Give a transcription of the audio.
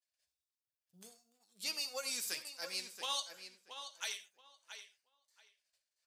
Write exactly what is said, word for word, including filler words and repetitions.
Jimmy, what do you think? I mean, well, I mean, well, I, well, I,